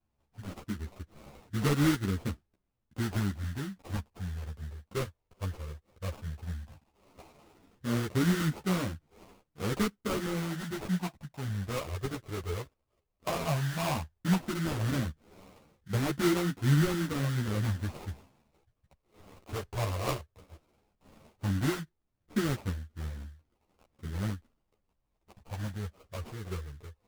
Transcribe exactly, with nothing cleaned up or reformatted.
이 자리에 그래서 대세분들 그룹분들과 감사를 말씀드립니다. 어, 저희는 일단 어젯밤에 현재 신곡 듣고 있는데 아들이 그러더요. 아, 엄마, 이 목소리만 하면 낮에는 공연당하는 거지. 그렇다. 근데 시간이 있어요. 그냥 강하게 말씀드렸는데